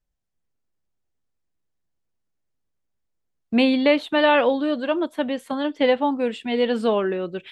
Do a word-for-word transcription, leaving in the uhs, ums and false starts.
Mailleşmeler oluyordur ama tabii sanırım telefon görüşmeleri zorluyordur.